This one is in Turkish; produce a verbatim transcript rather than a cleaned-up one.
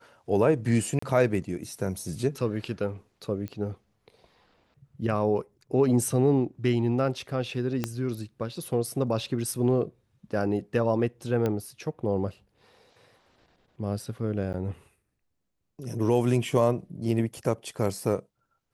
olay büyüsünü kaybediyor istemsizce. Tabii ki de. Tabii ki de. Ya o o insanın beyninden çıkan şeyleri izliyoruz ilk başta. Sonrasında başka birisi bunu yani devam ettirememesi çok normal. Maalesef öyle yani. Yani Rowling şu an yeni bir kitap çıkarsa